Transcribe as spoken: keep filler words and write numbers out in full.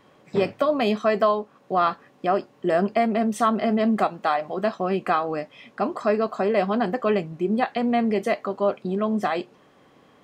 亦都未去到話有兩 mm、三 mm 咁大，冇得可以救嘅。咁佢個距離可能得個零點一 mm 嘅啫，嗰個耳窿仔。